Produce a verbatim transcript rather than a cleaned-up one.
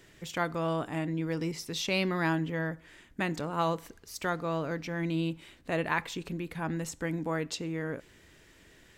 struggle and you release the shame around your mental health struggle or journey, that it actually can become the springboard to your